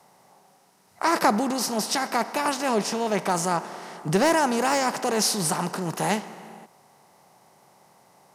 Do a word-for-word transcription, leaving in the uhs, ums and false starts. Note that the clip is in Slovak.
Aká budúcnosť čaká každého človeka za dverami raja, ktoré sú zamknuté?